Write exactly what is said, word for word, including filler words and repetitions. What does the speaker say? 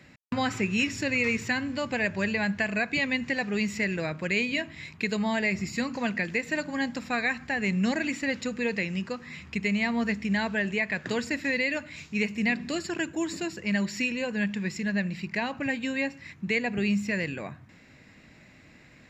Vamos a seguir solidarizando para poder levantar rápidamente la provincia del Loa. Por ello, que he tomado la decisión como alcaldesa de la comuna de Antofagasta de no realizar el show pirotécnico que teníamos destinado para el día catorce de febrero y destinar todos esos recursos en auxilio de nuestros vecinos damnificados por las lluvias de la provincia del Loa.